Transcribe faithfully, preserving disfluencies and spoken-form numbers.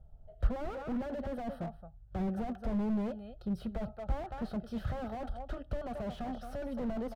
Toi ou l'un de tes enfants. Par exemple, ton aîné qui ne supporte pas que son petit frère rentre tout le temps dans sa chambre sans lui demander